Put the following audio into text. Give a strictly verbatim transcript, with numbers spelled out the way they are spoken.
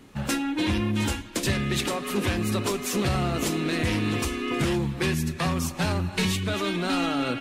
Teppich klopfen, Fenster putzen, Rasen mähen. Du bist Hausherr, ich Personal.